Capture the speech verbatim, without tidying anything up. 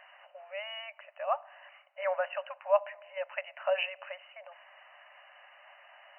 trouver, et cetera. Et on va surtout pouvoir publier après des trajets précis. Donc